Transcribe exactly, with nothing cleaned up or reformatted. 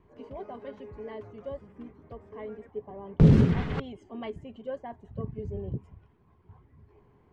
If you want our friendship to last, you just need to stop carrying this tape around. And please, for my sake, you just have to stop using it.